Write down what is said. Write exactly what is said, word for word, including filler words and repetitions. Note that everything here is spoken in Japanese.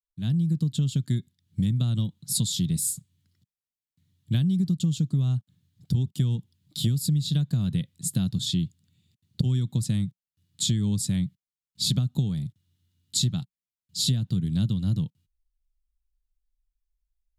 ランニングと朝食メンバーのソッシーです。ランニングと朝食は東京清澄白河でスタートし、東横線、中央線、芝公園、千葉、シアトルなどなど